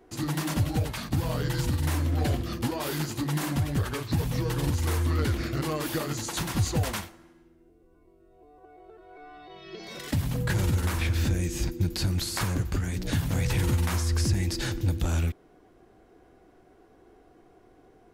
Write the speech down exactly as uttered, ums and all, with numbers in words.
God, it's a stupid song. Cover up your face, no time to celebrate. Right here on Mystic Saints, no battle.